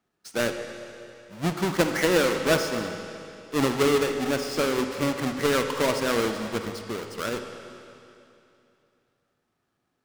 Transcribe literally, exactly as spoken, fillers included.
is that you can compare wrestling in a way that you necessarily can't compare cross errors in different sports, right?